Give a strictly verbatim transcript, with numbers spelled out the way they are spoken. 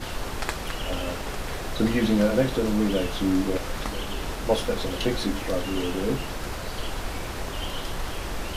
Uh, so we're using an external relay to uh, MOSFETs on a big superstructure we were doing.